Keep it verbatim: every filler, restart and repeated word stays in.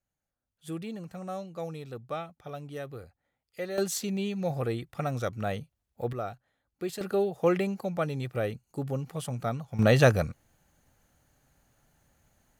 जुदि नोंथांनाव गावनि लोब्बा फालांगियाबो एल.एल.सी.नि महरै फोनांजाबनाय, अब्ला बैसोरखौ ह'ल्डिं कम्पानिनिफ्राय गुबुन फसंथान हमनाय जागोन।